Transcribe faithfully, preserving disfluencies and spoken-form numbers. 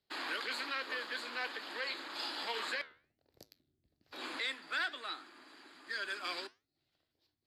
This is not the, this is not the great Jose in Babylon. Yeah, that, uh,